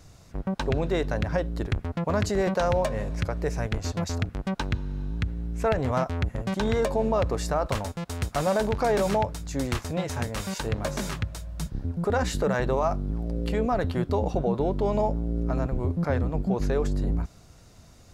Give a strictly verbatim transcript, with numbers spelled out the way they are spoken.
ログデータに入っている同じデータを使って再現しました。さらには ディーエー コンバートした後のアナログ回路も忠実に再現しています。クラッシュとライドはきゅうまるきゅうとほぼ同等のアナログ回路の構成をしています。